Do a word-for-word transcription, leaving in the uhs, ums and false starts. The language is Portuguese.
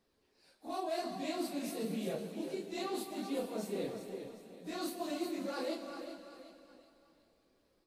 Qual é o Deus que ele servia? O que Deus podia fazer? Deus poderia livrar ele